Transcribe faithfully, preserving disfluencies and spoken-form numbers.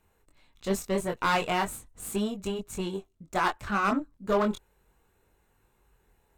Just visit I S C D T dot com. Go and